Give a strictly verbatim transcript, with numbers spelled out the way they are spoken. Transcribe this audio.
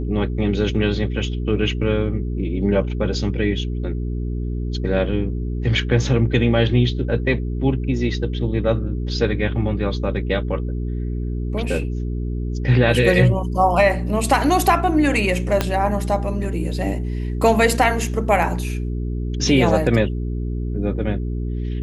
não tínhamos as melhores infraestruturas para, e e melhor preparação para isto. Portanto, se calhar eh, temos que pensar um bocadinho mais nisto, até porque existe a possibilidade de Terceira Guerra Mundial estar aqui à porta. Pois, Portanto, se calhar as coisas é, não estão, é, não está, não está para melhorias para já, não está para melhorias. É, convém estarmos preparados sim, e alerta. exatamente, exatamente.